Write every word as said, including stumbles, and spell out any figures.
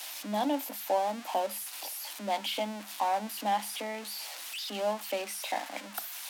None of the forum posts mention Arms Master's heel-face turn.